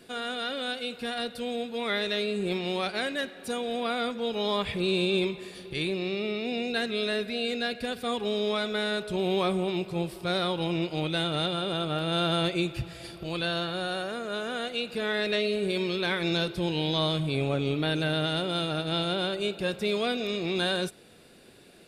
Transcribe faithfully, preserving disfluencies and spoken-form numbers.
أولئك أتوب عليهم وأنا التواب الرحيم إن الذين كفروا وماتوا وهم كفار أولئك أولئك عليهم لعنة الله والملائكة والناس